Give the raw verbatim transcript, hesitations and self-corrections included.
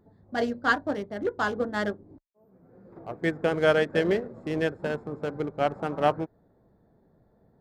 మరియు కార్పొరేటర్లు పాల్గొన్నారు. హఫీజ్ ఖాన్ గారు అయితేమి, సీనియర్ శాసనసభ్యులు కాడసాని రాపు